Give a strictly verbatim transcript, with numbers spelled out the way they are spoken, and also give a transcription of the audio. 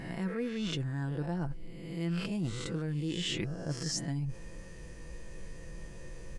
every region round about, and came to learn the issue of this thing.